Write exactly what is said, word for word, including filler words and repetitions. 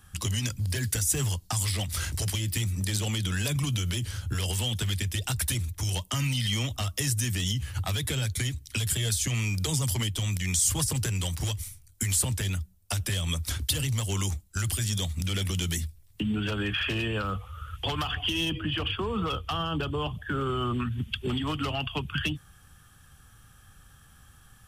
commune Delta-Sèvres-Argent. Propriété désormais de l'Aglo de B, leur vente avait été actée pour un million à S D V I, avec à la clé la création dans un premier temps d'une soixantaine d'emplois, une centaine à terme. Pierre-Yves Marollo, le président de l'Aglo de B. Il nous avait fait euh, remarquer plusieurs choses. Un, d'abord que au niveau de leur entreprise,